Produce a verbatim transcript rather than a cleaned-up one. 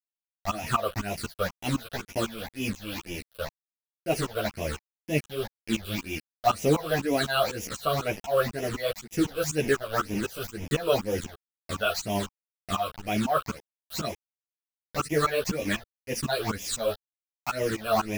uh, how to pronounce it, but I'm just going to call you E G E. So that's what we're going to call you. Thank you, E G E. Um, so what we're going to do right now is a song I've already done a reaction to. This is a different version. This is the demo version of that song uh, by Marco. So let's get right into it, man. It's Nightwish, so I already know I'm in.